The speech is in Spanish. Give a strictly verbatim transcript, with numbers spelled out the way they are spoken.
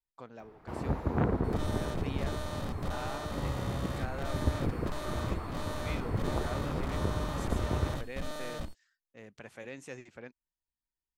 con la vocación ría a cada uno de los individuos, cada uno tiene necesidades diferentes, eh, preferencias diferentes.